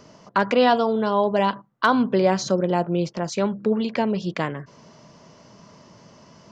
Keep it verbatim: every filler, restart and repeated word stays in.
Ha creado una obra amplia sobre la administración pública mexicana.